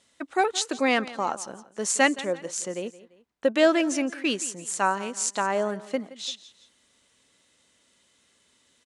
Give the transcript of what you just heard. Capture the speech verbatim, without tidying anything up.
Approach the Grand Plaza, the center of the city. The buildings increase in size, style, and finish.